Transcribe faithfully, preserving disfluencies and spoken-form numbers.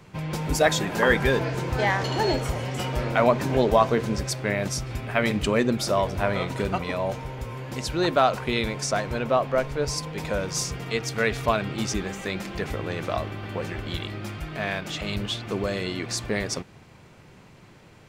It was actually very good. Yeah, that makes sense. I want people to walk away from this experience having enjoyed themselves and having a good meal. It's really about creating excitement about breakfast because it's very fun and easy to think differently about what you're eating and change the way you experience something.